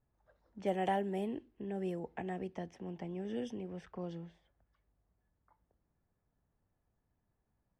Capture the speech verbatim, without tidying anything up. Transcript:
Generalment no viu en hàbitats muntanyosos ni boscosos.